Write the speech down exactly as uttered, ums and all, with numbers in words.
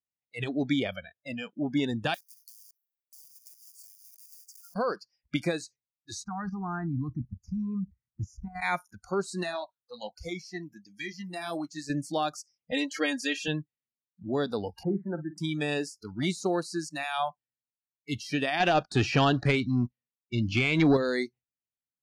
and it will be evident, and it will be an indictment. It hurts because the stars align. You look at the team, the staff, the personnel, the location, the division now, which is in flux and in transition, where the location of the team is, the resources now. It should add up to Sean Payton in January